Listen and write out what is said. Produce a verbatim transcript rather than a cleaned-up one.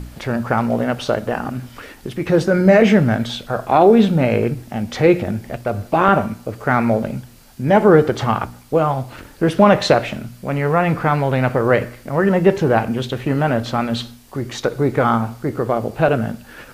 turn crown molding upside down, is because the measurements are always made and taken at the bottom of crown molding, never at the top. Well, there's one exception, when you're running crown molding up a rake, and we're going to get to that in just a few minutes on this Greek, Greek, uh, Greek Revival pediment.